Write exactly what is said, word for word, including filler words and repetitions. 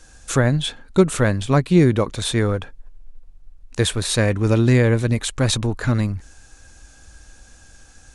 Friends, good friends, like you, Doctor Seward. This was said with a leer of inexpressible cunning.